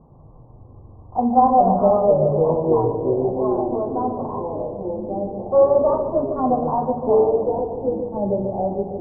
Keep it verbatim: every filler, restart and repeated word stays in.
And then it was actually kind of arbitrary.